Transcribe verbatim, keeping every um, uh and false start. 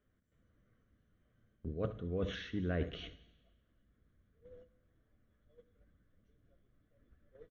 What was she like?